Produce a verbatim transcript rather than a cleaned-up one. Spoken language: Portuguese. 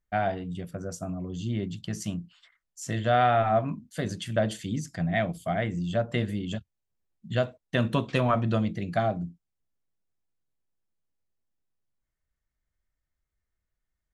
a gente ia fazer essa analogia de que, assim, você já fez atividade física, né? Ou faz, e já teve, já, já tentou ter um abdômen trincado?